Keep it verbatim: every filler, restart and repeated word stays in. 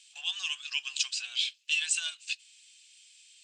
Babam da Robin'i çok sever. Bir mesela